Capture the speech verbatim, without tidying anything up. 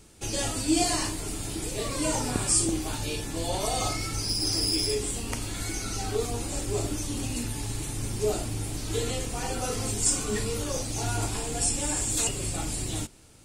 Iya, dia masuk Pak Eko. Dua, dua, dua. Jadi paling bagus di sini itu animasinya.